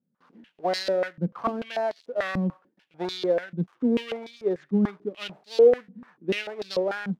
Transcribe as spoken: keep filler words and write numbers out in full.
where the climax of the uh, the story is going to unfold there in the last